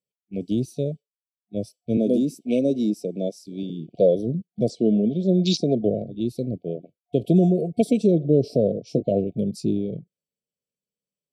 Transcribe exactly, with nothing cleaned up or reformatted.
Надійся, на, не, надійся, не надійся на свій розум, на свою мудрість, а надійся на Бога. Надійся на Бога. Тобто, ну, по суті, якби, що, що кажуть нам ці